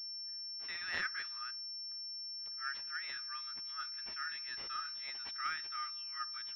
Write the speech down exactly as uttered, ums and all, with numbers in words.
to everyone. Verse three of Romans one, concerning his Son, Jesus Christ, our Lord, which